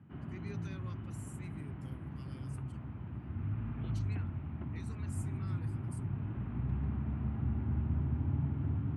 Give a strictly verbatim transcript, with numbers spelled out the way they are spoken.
אקטיבי יותר או הפסיבי יותר, מה עליי לעשות שם? עוד שנייה, איזו משימה עליך לעשות?